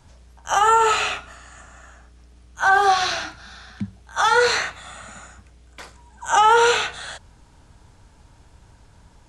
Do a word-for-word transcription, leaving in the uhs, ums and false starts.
Ah. Ah. Ah. Ah.